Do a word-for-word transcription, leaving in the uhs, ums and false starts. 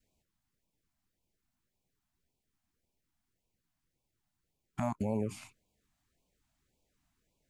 Tamam olur.